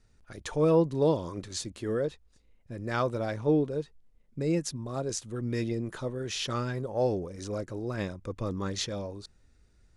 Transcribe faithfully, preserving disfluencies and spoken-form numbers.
I toiled long to secure it, and now that I hold it, may its modest vermilion cover shine always like a lamp upon my shelves.